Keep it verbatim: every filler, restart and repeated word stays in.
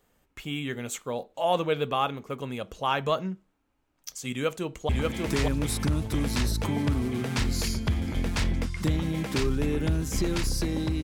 P, you're going to scroll all the way to the bottom and click on the apply button. So you do have to apply. You have to apply. Temos cantos escuros, tem intolerância, eu sei.